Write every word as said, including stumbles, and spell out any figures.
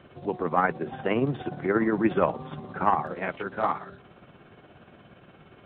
will provide the same superior results car after car.